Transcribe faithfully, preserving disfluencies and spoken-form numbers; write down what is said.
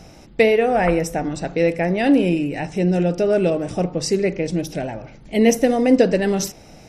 Pero ahí estamos, a pie de cañón y haciéndolo todo lo mejor posible, que es nuestra labor. En este momento tenemos